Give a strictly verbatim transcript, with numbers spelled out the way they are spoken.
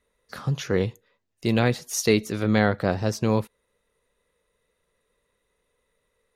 country, the United States of America, has no